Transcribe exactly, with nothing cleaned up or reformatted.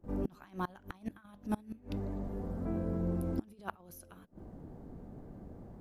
Noch einmal einatmen und wieder ausatmen.